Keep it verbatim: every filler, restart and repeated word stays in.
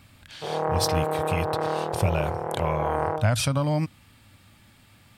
oszlik két fele a társadalom.